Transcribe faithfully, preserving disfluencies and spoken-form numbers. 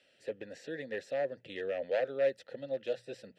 have been asserting their sovereignty around water rights, criminal justice, and